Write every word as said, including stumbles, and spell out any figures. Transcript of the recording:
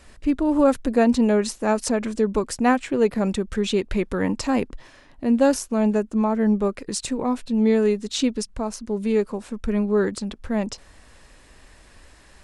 People who have begun to notice the outside of their books naturally come to appreciate paper and type, and thus learn that the modern book is too often merely the cheapest possible vehicle for putting words into print.